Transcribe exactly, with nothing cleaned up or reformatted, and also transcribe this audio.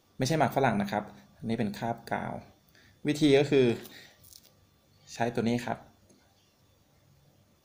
ไม่ใช่หมากฝรั่งนะครับอันนี้เป็นคราบกาววิธีก็คือใช้ตัวนี้ครับ